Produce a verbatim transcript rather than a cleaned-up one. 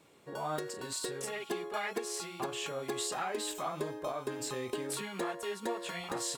want is to take you by the sea. I'll show you sights from above and take you to my dismal dreams.